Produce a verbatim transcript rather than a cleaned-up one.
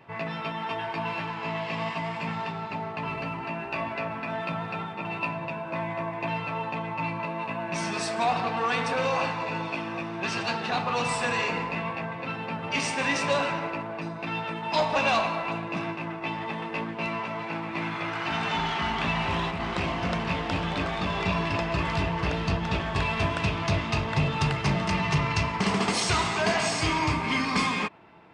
This is the capital city. Easter, Easter, open up.